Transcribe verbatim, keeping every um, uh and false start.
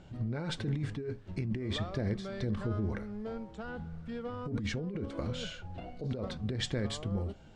naaste liefde in deze tijd ten gehore. Hoe bijzonder het was om dat destijds te mogen